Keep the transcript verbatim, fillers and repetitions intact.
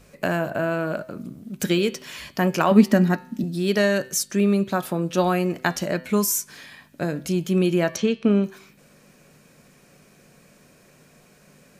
Äh, äh, dreht, dann glaube ich, dann hat jede Streaming-Plattform, Join, R T L Plus, äh, die, die Mediatheken,